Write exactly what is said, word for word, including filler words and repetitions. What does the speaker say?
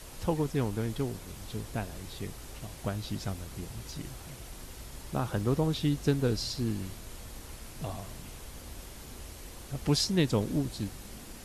透过这种东西就我们就带来一些、啊、关系上的连接。那很多东西真的是啊、呃，不是那种物质